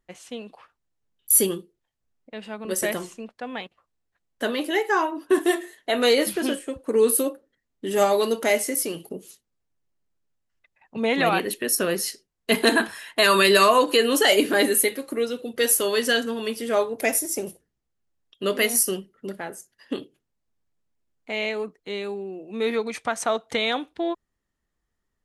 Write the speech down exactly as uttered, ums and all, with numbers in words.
P S cinco? Sim, Eu jogo no você tam... P S cinco também. também que legal. É a maioria das pessoas que eu cruzo jogam no P S cinco. O A maioria melhor. das pessoas. É o melhor, o que eu não sei, mas eu sempre cruzo com pessoas, elas normalmente jogam o P S cinco. No É, P S cinco, no caso. é eu, eu- o meu jogo de passar o tempo.